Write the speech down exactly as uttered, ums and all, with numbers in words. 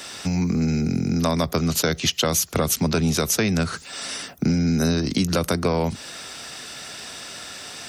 no, na pewno co jakiś czas prac modernizacyjnych i dlatego